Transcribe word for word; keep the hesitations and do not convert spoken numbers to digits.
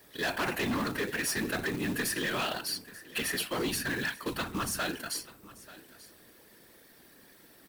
La parte norte presenta pendientes elevadas, que se suavizan en las cotas más altas.